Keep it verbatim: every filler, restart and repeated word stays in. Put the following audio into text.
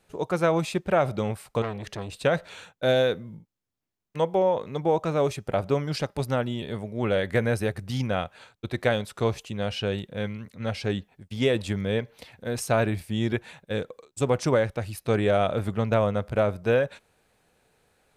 okazało się prawdą w kolejnych częściach. E, No bo, no bo okazało się prawdą, już jak poznali w ogóle genezę, jak Dina, dotykając kości naszej, em, naszej wiedźmy, e, Sary Fir, e, zobaczyła jak ta historia wyglądała naprawdę,